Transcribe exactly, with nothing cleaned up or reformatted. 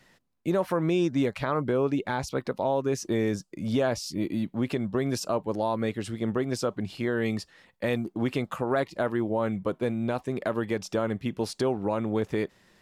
you know, for me, the accountability aspect of all this is, yes, we can bring this up with lawmakers. We can bring this up in hearings and we can correct everyone, but then nothing ever gets done and people still run with it.